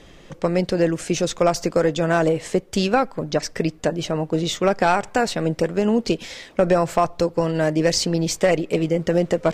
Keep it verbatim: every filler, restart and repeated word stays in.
L'accorpamento dell'ufficio scolastico regionale effettiva, già scritta diciamo così sulla carta, siamo intervenuti, lo abbiamo fatto con diversi ministeri, evidentemente